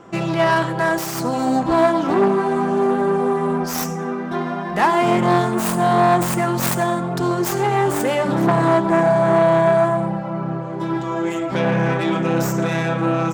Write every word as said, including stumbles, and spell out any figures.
brilhar na sua luz, da herança a seus santos reservada, do império das trevas